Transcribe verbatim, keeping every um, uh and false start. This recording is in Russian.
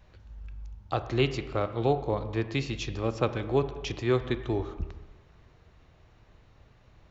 атлетико локо две тысячи двадцатый год четвертый тур